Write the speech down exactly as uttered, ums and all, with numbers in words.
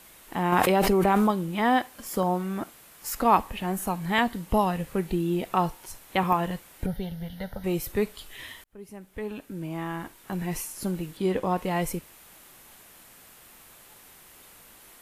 Jeg tror det er mange som skaper seg en sannhet bare fordi at jeg har et profilbilde på Facebook, for eksempel med en hest som ligger, og at jeg sitter